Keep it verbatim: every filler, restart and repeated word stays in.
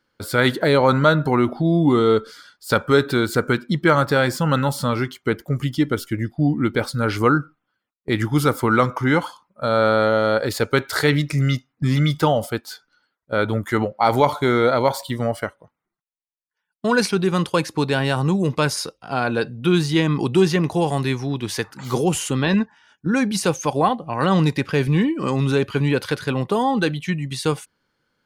C'est vrai qu'Iron Man, pour le coup, euh, ça peut être, ça peut être hyper intéressant. Maintenant, c'est un jeu qui peut être compliqué parce que du coup, le personnage vole et du coup, ça faut l'inclure euh, et ça peut être très vite limi- limitant en fait. Euh, donc bon, à voir que, à voir ce qu'ils vont en faire, quoi. On laisse le D vingt-trois Expo derrière nous, on passe à la deuxième, au deuxième gros rendez-vous de cette grosse semaine, le Ubisoft Forward. Alors là, on était prévenus, on nous avait prévenus il y a très très longtemps. D'habitude, Ubisoft